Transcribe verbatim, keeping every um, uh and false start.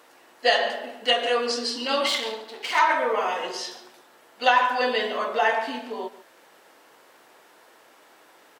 that, that there was this notion to categorize black women or black people